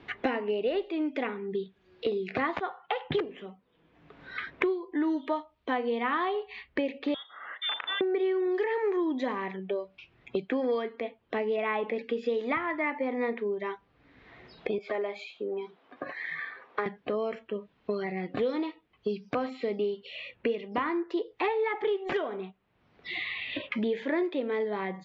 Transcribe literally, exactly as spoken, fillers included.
Pagherete entrambi e il caso è chiuso. Tu, lupo, pagherai perché sembri un gran bugiardo e tu, volpe, pagherai perché sei ladra per natura. Pensò la scimmia. A torto o a ragione, il posto dei birbanti è la prigione. Di fronte ai malvagi